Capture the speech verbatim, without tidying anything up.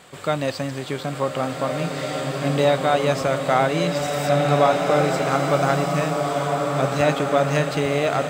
का national institution for transforming India का यह सहकारी संघवाद पर सिद्धांत पर आधारित है। अध्यक्ष, उपाध्यक्ष,